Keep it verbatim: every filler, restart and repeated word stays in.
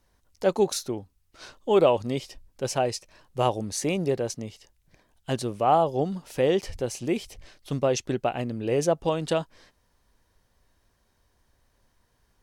Da guckst du. Oder auch nicht. Das heißt, warum sehen wir das nicht? Also warum fällt das Licht, zum Beispiel bei einem Laserpointer,